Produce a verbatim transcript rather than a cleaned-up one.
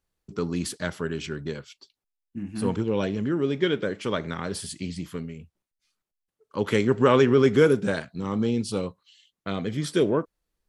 the least effort is your gift. Mm-hmm. So when people are like, yeah, you're really good at that, you're like, nah, this is easy for me. Okay, you're probably really good at that. You know what I mean? So um, if you still work